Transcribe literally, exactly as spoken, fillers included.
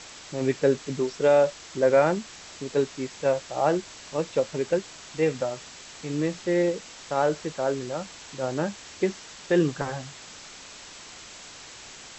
विकल्प दूसरा लगान, विकल्प तीसरा ताल और चौथा विकल्प देवदास। इनमें से ताल से ताल मिला गाना किस फिल्म का है?